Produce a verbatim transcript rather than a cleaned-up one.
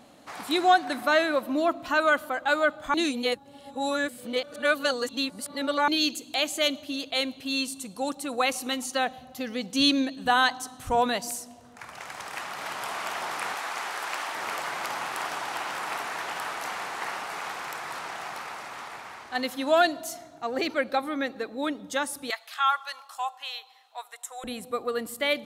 If you want the vow of more power for our party, need S N P M Ps to go to Westminster to redeem that promise. And if you want a Labour government that won't just be a carbon copy of the Tories, but will instead